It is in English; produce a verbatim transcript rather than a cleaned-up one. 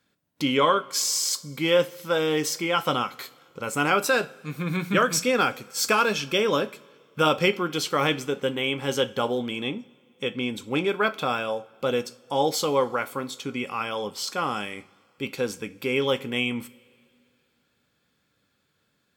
Diarc-Sciathanach. But that's not how it's said. Diarc-Sciathanach. Scottish Gaelic. The paper describes that the name has a double meaning. It means winged reptile, but it's also a reference to the Isle of Skye, because the Gaelic name